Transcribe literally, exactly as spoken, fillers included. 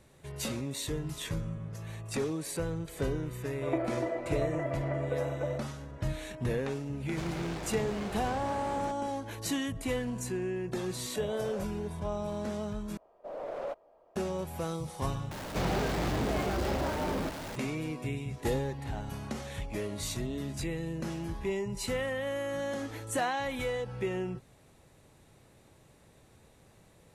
情深处，就算纷飞隔天涯，能遇见他是天赐的神话。多繁华，滴滴的他，愿时间变迁，再也变